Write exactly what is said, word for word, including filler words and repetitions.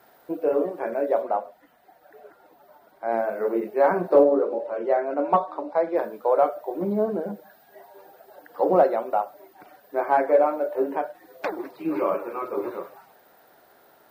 Tôi tưởng thằng nó vọng độc. À, rồi vì ráng tu rồi một thời gian nó mất không thấy cái hình cô đó cũng nhớ nữa, cũng là vọng độc. Rồi hai cái đó nó thử thách, cũng chiêu rồi cho nó đủ rồi.